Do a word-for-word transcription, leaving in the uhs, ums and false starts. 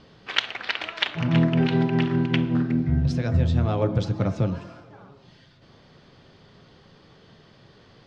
Esta canción se llama Golpes de Corazón.